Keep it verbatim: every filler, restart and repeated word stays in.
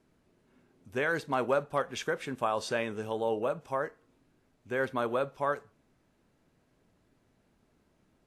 There's my web part description file saying the hello web part. There's my web part.